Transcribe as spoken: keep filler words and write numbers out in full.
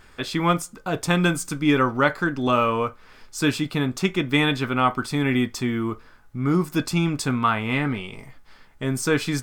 She wants attendance to be at a record low so she can take advantage of an opportunity to move the team to Miami. And so she's